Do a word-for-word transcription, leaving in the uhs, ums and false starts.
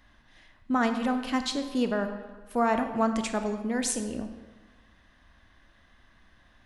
Mind you don't catch the fever, for I don't want the trouble of nursing you.